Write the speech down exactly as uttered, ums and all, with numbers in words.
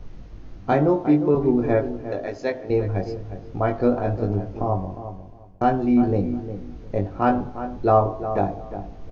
I know people who have the exact name as Michael Anthony Palmer, Tan Lee Leng, and Han Lao Dai.